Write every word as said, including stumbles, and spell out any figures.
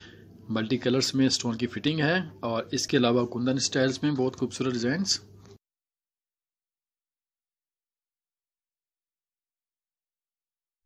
Multi colours में stone की fitting है और इसके अलावा कुंदन स्टाइल्स में बहुत खूबसूरत डिजाइन्स।